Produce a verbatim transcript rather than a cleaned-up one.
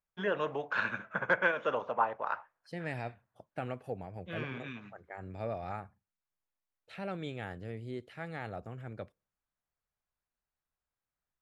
เลือกโน้ตบุ๊ก สะดวกสบายกว่าใช่ไหมครับสำหรับผมอ่ะผมอืก็เลือกโน้ตมอืมบุ๊กเหมือนกันเพราะแบบว่าถ้าเรามีงานใช่ไหมพี่ถ้างานเราต้องทำกับ